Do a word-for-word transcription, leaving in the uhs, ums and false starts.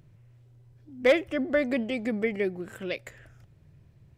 Big, big, big, big, big, click.